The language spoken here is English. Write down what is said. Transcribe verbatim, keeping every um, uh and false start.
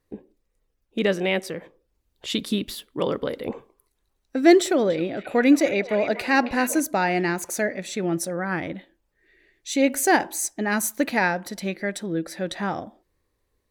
He doesn't answer. She keeps rollerblading. Eventually, according to April, a cab passes by and asks her if she wants a ride. She accepts and asks the cab to take her to Luke's hotel.